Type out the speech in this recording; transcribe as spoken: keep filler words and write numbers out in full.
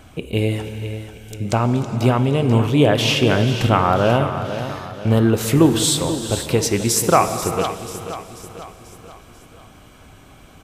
e diamine non riesci a entrare nel flusso perché sei distratto, perché